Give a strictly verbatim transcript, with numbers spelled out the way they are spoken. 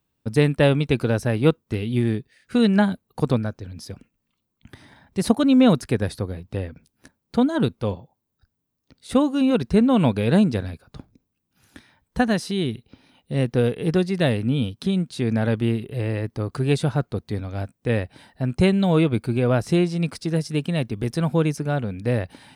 全体を見てくださいよっていう風なことになってるんですよ。でそこに目をつけた人がいて、となると将軍より天皇の方が偉いんじゃないかと。ただし、えー、と江戸時代に近中並び、えー、と公家諸法度っていうのがあって、あの天皇及び公家は政治に口出しできないという別の法律があるんで、